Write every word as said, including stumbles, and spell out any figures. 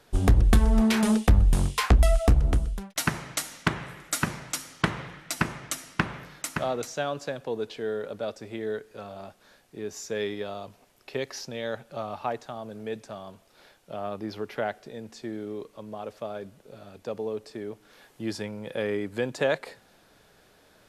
Uh, the sound sample that you're about to hear uh, is a uh, kick, snare, uh, high tom, and mid tom. Uh, these were tracked into a modified uh, double oh two using a Vintech